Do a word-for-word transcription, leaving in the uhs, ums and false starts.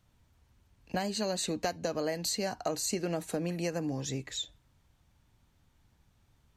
Naix a la ciutat de València al si d'una família de músics.